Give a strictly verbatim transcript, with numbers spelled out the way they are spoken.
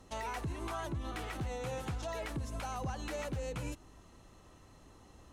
I do money, eh? Joy Mister Wale, baby.